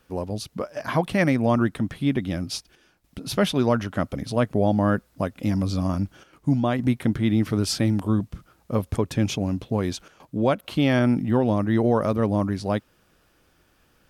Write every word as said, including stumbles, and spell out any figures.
levels. But how can a laundry compete against, especially larger companies like Walmart, like Amazon, who might be competing for the same group of potential employees? What can your laundry or other laundries like